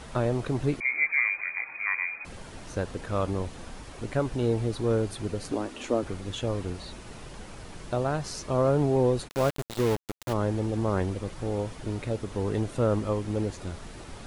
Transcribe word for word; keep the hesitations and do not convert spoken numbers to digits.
"I am completely," said the Cardinal, accompanying his words with a slight shrug of the shoulders. Alas, our own wars quite absorb the time and the mind of a poor, incapable, infirm old minister.